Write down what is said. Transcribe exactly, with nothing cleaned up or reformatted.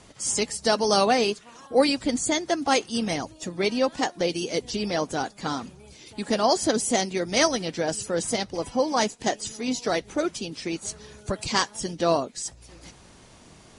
six thousand eight, or you can send them by email to radio pet lady at gmail dot com. You can also send your mailing address for a sample of Whole Life Pets freeze-dried protein treats for cats and dogs.